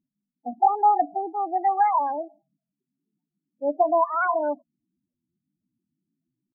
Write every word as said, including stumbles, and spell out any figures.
Assemble the peoples of the world, which are their idols,